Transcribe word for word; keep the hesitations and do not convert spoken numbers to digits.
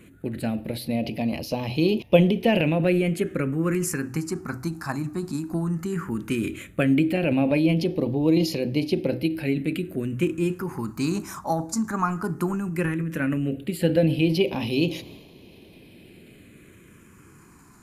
पुढचा प्रश्न या ठिकाणी असा आहे, पंडिता रमाबाई यांचे प्रभूवरील श्रद्धेचे प्रतीक खालीलपैकी कोणते होते? पंडिता रमाबाई यांचे प्रभूवरील श्रद्धेचे प्रतीक खालीलपैकी कोणते एक होते? ऑप्शन क्रमांक दोन योग्य राहील मित्रांनो. मुक्ती सदन हे जे आहे